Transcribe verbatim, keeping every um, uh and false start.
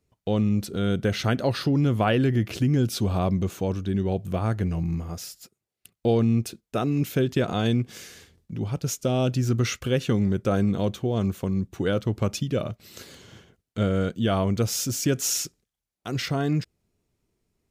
Und äh, der scheint auch schon eine Weile geklingelt zu haben, bevor du den überhaupt wahrgenommen hast. Und dann fällt dir ein, du hattest da diese Besprechung mit deinen Autoren von Puerto Partida. Äh, ja, und das ist jetzt anscheinend